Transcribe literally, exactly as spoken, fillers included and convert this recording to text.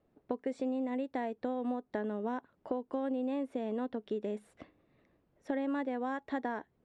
牧師になりたいと思ったのは高校にねん生の時です。それまではただ